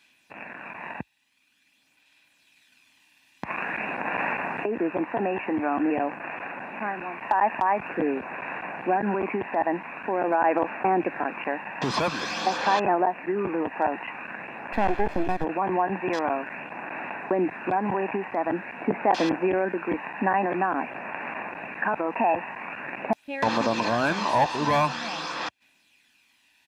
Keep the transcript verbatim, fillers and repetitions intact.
Eight is information Romeo. Time one five five two. Runway two seven for arrival and departure. two seven. S I L S Zulu approach. Transition level one one zero. Wind runway two seven, two seven zero degrees, nine or not. Cover okay. Kommen wir dann rein, auch über